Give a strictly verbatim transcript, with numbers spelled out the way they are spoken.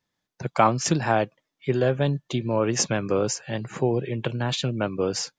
The council had eleven Timorese members and four international members.